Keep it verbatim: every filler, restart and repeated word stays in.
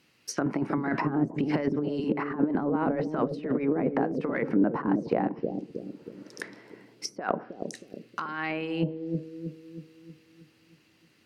something from our past because we haven't allowed ourselves to rewrite that story from the past yet. So I